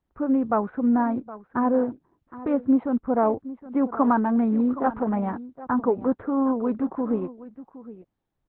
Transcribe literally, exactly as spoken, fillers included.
फोरनि बावसोमनाय आरो स्पेस मिशनफोराव जिउ खोमानांनायनि जाथावनाया आंखौ गोथौवै दुखु होयो।